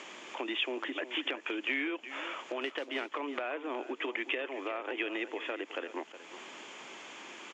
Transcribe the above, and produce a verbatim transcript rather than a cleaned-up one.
Conditions climatiques un peu dures, on établit un camp de base autour duquel on va rayonner pour faire les prélèvements.